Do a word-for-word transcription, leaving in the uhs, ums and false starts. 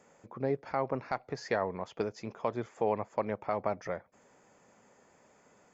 gwneud pawb yn hapus iawn os byddet ti'n codi'r ffôn a ffonio pawb adre.